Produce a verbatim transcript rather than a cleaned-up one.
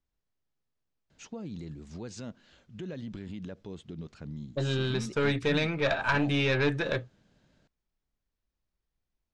Soit il est le voisin de la librairie de la Poste de notre ami. الستوري تيلينج عندي ريد